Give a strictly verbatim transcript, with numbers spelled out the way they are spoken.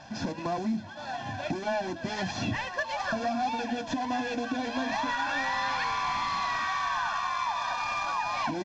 So Maui, we on with this. Are y'all having a good time out here today? Make some noise.